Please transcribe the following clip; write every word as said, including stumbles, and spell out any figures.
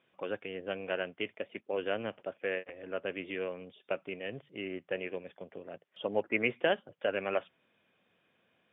cosa que ens han garantit que s'hi posen per fer les revisions pertinents i tenir-ho més controlat. Som optimistes, estarem a les